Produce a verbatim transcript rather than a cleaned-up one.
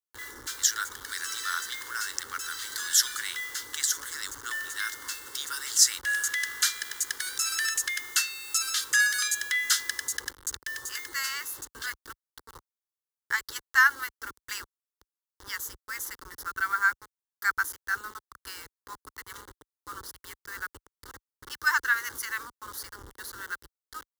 Es una cooperativa avícola del departamento de Sucre que surge de una unidad productiva del SENA. Este es nuestro, aquí está nuestro empleo. Y así pues se comenzó a trabajar capacitándonos porque poco teníamos conocimiento de la apicultura. Y pues a través del SENA hemos conocido mucho sobre la apicultura.